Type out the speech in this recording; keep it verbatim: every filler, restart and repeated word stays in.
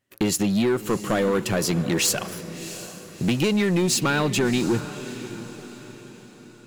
is the year for prioritizing yourself. Begin your new smile journey with